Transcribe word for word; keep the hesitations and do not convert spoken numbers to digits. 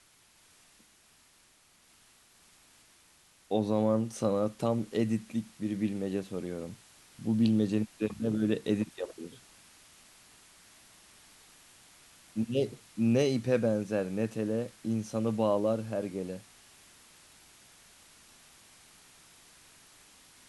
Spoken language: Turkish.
O zaman sana tam editlik bir bilmece soruyorum. Bu bilmecenin üzerine böyle edit yapılır. Ne, ne ipe benzer ne tele, insanı bağlar her gele.